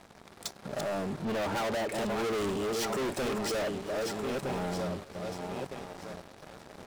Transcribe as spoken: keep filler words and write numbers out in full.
um, you know, how that can really screw things up. Um,